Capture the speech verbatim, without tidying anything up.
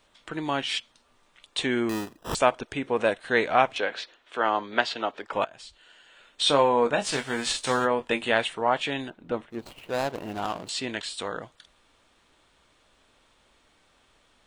pretty much to stop the people that create objects from messing up the class. So that's it for this tutorial. Thank you guys for watching. Don't forget to subscribe, and I'll see you next tutorial.